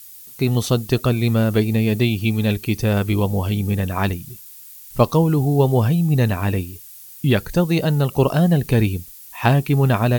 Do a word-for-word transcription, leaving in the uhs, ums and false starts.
مصدقا لما بين يديه من الكتاب ومهيمنا عليه. فقوله ومهيمنا عليه يقتضي أن القرآن الكريم حاكم على